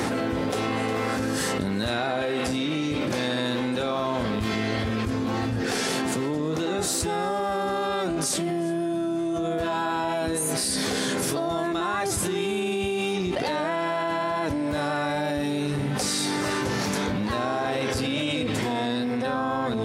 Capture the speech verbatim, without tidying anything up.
and I depend on you for the sun to rise, for my sleep at night, and I depend on you.